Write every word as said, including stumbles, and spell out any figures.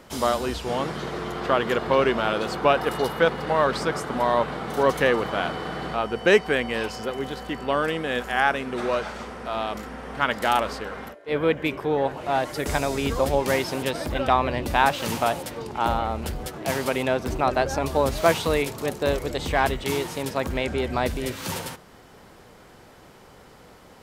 by at least one, try to get a podium out of this. But if we're fifth tomorrow or sixth tomorrow, we're okay with that. Uh, the big thing is, is that we just keep learning and adding to what um, kind of got us here. It would be cool uh, to kind of lead the whole race in just in dominant fashion, but um, everybody knows it's not that simple, especially with the with the strategy. It seems like maybe it might be